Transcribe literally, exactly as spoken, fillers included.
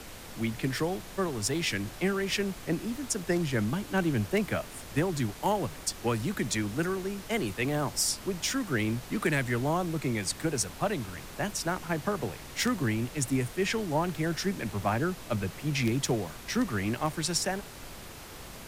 weed control, fertilization, aeration, and even some things you might not even think of. They'll do all of it, while you could do literally anything else. With TruGreen, you can have your lawn looking as good as a putting green. That's not hyperbole. TruGreen is the official lawn care treatment provider of the P G A Tour. TruGreen offers a sanitary